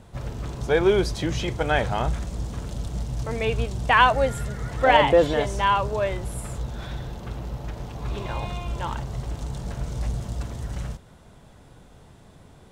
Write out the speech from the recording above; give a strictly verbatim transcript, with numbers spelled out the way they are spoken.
So they lose two sheep a night, huh? Or maybe that was fresh and that was, you know, not.